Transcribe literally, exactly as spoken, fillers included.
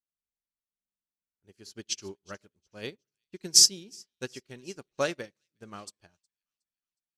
And if you switch to record and play, you can see that you can either play back the mouse pad